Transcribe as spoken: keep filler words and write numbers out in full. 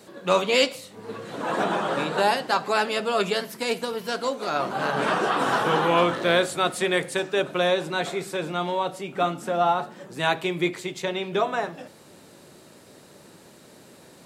Dovnitř? Víte, takhle mě bylo ženských, to by se koukal. Dovolte, snad si nechcete plést naší seznamovací kancelář s nějakým vykřičeným domem.